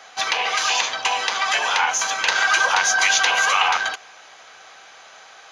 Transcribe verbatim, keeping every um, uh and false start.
Du hast, du hast mich gefragt.